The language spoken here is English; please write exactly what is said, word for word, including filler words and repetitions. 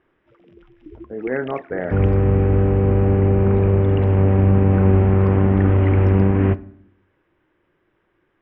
They were not there.